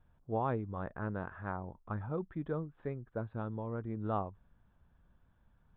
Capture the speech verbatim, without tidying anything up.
Why, my Anna, how? I hope you don't think that I'm already in love.